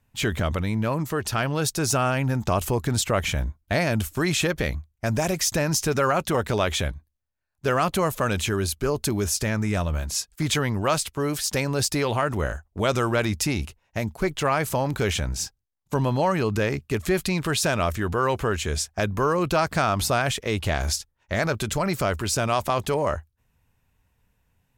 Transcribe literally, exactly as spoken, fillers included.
Company, known for timeless design and thoughtful construction, and free shipping, and that extends to their outdoor collection. Their outdoor furniture is built to withstand the elements, featuring rust-proof stainless steel hardware, weather-ready teak, and quick-dry foam cushions. For Memorial Day, get fifteen percent off your Burrow purchase at burrow.com slash ACAST and up to twenty-five percent off outdoor.